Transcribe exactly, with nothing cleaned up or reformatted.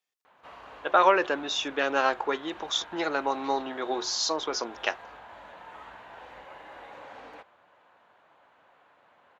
La parole est à Monsieur Bernard Accoyer pour soutenir l'amendement numéro cent soixante-quatre.